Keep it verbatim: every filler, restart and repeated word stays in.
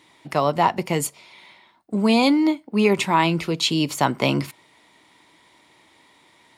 go of that, because when we are trying to achieve something,